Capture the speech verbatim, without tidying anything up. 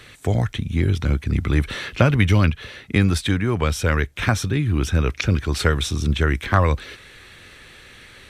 forty years now, can you believe? Glad to be joined in the studio by Sarah Cassidy, who is Head of Clinical Services, and Jerry Carroll,